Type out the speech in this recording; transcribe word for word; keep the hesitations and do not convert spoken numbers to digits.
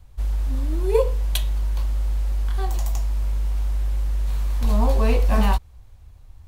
Well, wait. Uh, yeah.